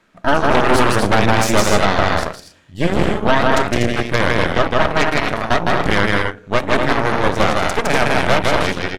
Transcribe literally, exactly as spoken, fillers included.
Our producers might not see us. You want to be prepared. Don't make it unprepared when the camera goes out. It's going to happen eventually.